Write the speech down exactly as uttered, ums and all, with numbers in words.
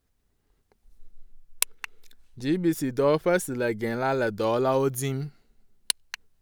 G B C dɔwɔƒe si le Gɛnla le dɔwɔlawo dim.